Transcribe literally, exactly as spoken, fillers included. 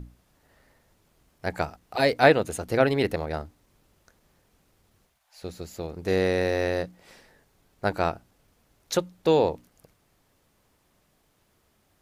なんか、あい、ああいうのってさ、手軽に見れてもやん。そうそうそう。で、なんか、ちょっと、